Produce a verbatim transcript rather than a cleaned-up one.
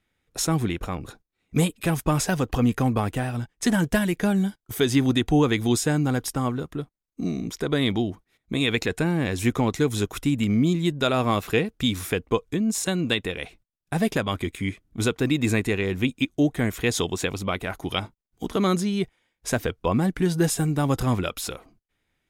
sans vous les prendre. Mais quand vous pensez à votre premier compte bancaire, tu sais, dans le temps à l'école, là, vous faisiez vos dépôts avec vos scènes dans la petite enveloppe. Là. Hum, c'était bien beau. Mais avec le temps, ce vieux compte-là vous a coûté des milliers de dollars en frais, puis vous ne faites pas une scène d'intérêt. Avec la Banque Q, vous obtenez des intérêts élevés et aucun frais sur vos services bancaires courants. Autrement dit, ça fait pas mal plus de scènes dans votre enveloppe, ça.